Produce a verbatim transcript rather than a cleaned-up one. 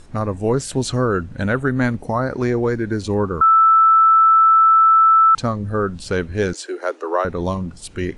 Not a voice was heard, and every man quietly awaited his order. Tongue heard save his who had the right alone to speak.